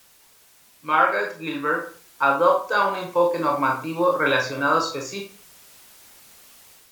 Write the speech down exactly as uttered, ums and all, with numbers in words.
Margaret Gilbert adopta un enfoque normativo relacionado específico